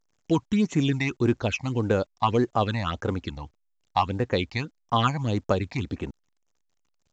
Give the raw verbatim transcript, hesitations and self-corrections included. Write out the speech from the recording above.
പൊട്ടിയ ചില്ലിന്റെ ഒരു കഷ്ണം കൊണ്ട് അവൾ അവനെ ആക്രമിക്കുന്നു, അവന്റെ കൈക്ക് ആഴമായി പരിക്കേൽപ്പിക്കുന്നു.